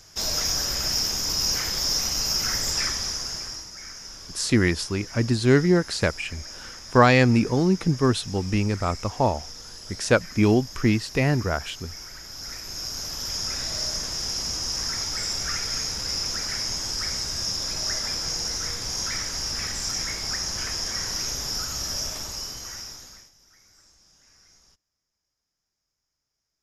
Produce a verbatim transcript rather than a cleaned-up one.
Seriously, I deserve your exception, for I am the only conversable being about the hall, except the old priest and Rashleigh.